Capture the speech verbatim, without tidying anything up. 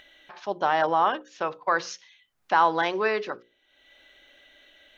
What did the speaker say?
Dialogue. So, of course, foul language or